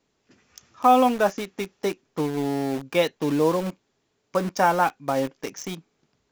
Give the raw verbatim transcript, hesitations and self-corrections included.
How long does it take to get to Lorong Penchalak by taxi?